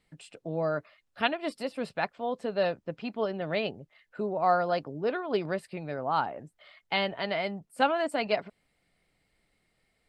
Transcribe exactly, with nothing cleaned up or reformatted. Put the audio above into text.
or kind of just disrespectful to the the people in the ring who are like literally risking their lives. And and and some of this I get from